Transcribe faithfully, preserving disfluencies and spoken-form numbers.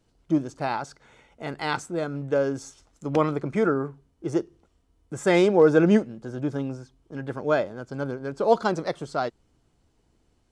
do this task, and ask them, does the one on the computer, is it the same or is it a mutant? Does it do things in a different way? And that's another, there's all kinds of exercise.